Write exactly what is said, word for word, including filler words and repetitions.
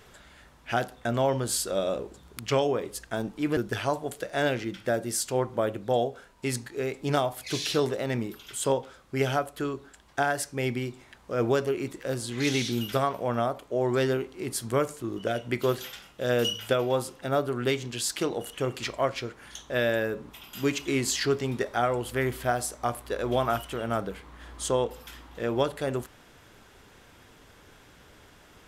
had enormous uh, draw weights, and even the half of the energy that is stored by the bow is uh, enough to kill the enemy. So we have to ask maybe uh, whether it has really been done or not, or whether it's worth to do that, because uh, there was another legendary skill of Turkish archer, uh, which is shooting the arrows very fast after one after another. So uh, what kind of